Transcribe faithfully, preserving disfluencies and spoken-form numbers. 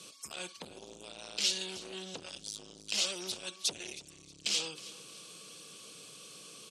I go out every night, sometimes I take love.